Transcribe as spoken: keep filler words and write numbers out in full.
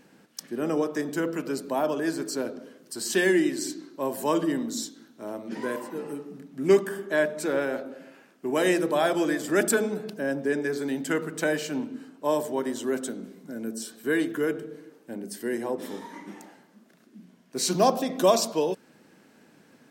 If you don't know what the Interpreter's Bible is, it's a it's a series of volumes um, that uh, look at uh, the way the Bible is written, and then there's an interpretation of what is written. And it's very good, and it's very helpful. The Synoptic Gospel